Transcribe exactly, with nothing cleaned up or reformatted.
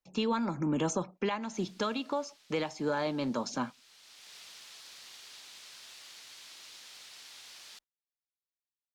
atestiguan los numerosos planos históricos de la ciudad de Mendoza.